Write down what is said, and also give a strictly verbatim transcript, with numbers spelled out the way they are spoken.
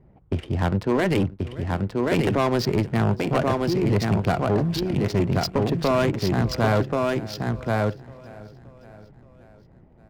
If you haven't already, if you haven't already, Beta Bombers is now on quite a few listening platforms, including Spotify, SoundCloud, SoundCloud,